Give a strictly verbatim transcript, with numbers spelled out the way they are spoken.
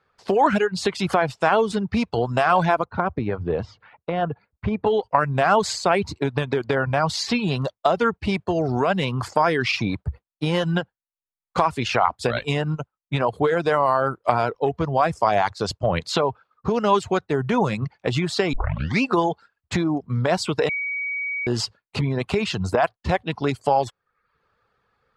four hundred sixty-five thousand people now have a copy of this, and people are now cite, they're, they're now seeing other people running Firesheep in coffee shops and right. in, you know, where there are uh, open Wi-Fi access points. So who knows what they're doing? As you say, legal to mess with is communications. That technically falls